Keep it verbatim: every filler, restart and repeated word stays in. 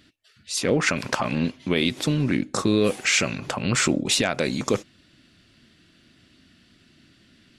小省藤为棕榈科省藤属下的一个